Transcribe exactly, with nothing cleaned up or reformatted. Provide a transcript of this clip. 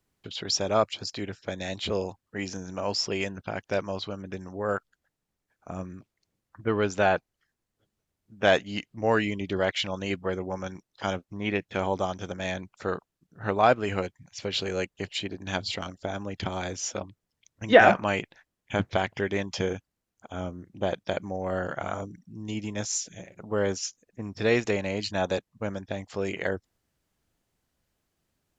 Just were set up just due to financial reasons mostly, and the fact that most women didn't work. Um, there was that that y more unidirectional need where the woman kind of needed to hold on to the man for her livelihood, especially like if she didn't have strong family ties. So I think Yeah, that might have factored into um, that that more um, neediness. eh, Whereas in today's day and age, now that women thankfully are